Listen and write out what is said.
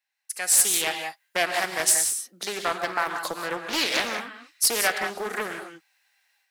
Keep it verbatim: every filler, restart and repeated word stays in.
ska se vem hennes blivande man kommer att bli. Mm. Så är det att hon går runt